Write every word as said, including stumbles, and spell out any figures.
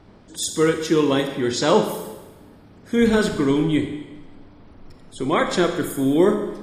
spiritual life yourself? Who has grown you? So Mark chapter four,